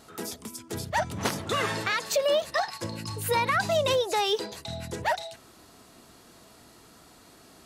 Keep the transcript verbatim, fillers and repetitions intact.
Actually जरा भी नहीं गई।